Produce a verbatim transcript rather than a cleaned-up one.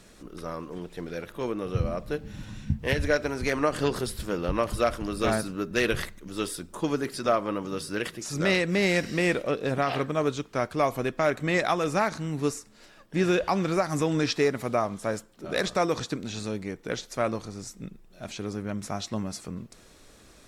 sein ungefähr mit der Kurve und so weiter. Und jetzt geht er ins Game noch Hilches Tefillah, noch Sachen, was das ist Kurvedik zu da, was das ist richtig zu da. Mehr, mehr, mehr, Rav Rabinowitsch sagt da klar, von der Park, mehr alle Sachen, was diese andere Sachen sollen nicht stehen verdammt. Das heißt, der erste Loch stimmt nicht so geht. Der erste zwei Loch ist es öfter so wie beim Saschlummes von